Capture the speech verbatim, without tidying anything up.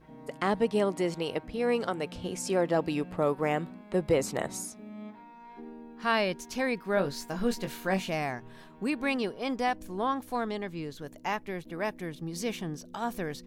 Abigail Disney appearing on the K C R W program, The Business. Hi, it's Terry Gross, the host of Fresh Air. We bring you in-depth, long-form interviews with actors, directors, musicians, authors,